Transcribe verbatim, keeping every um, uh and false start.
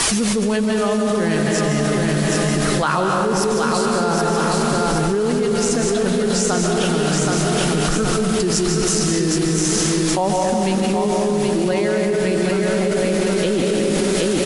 The women on the grandstand, cloudless, cloudless, brilliant September sunshine, sunshine, purple distances, all coming, all coming, layering, layering, layering.